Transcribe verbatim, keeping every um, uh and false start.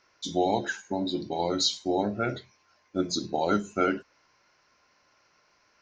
sword from the boy's forehead, and the boy felt